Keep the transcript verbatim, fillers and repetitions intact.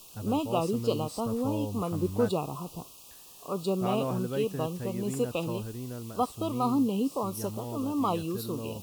मैं गाड़ी चलाता हुआ एक मंदिर को जा रहा था और जब मैं उनके बंद करने से पहले वक्त पर वहां नहीं पहुंच सका तो मैं मायूस हो गया।